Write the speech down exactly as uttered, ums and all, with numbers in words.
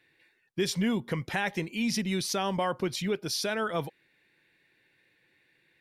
This new, compact, and easy-to-use soundbar puts you at the center of